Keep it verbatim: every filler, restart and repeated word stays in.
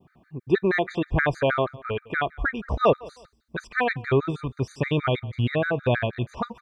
Didn't actually pass out, but got pretty close. This kind of goes with the same idea that it's helpful